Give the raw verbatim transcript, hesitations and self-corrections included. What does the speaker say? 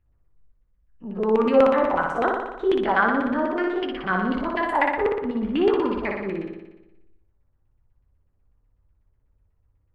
দৌৰি অহাৰ পাছত সি গা নোধোৱাকৈ সেই ঘামি থকা চাৰ্টটো পিন্ধিয়েই শুই থাকিল।